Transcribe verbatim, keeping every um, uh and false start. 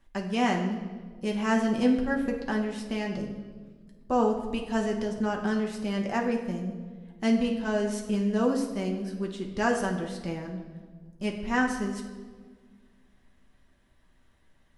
Again, it has an imperfect understanding, both because it does not understand everything, and because in those things which it does understand, it passes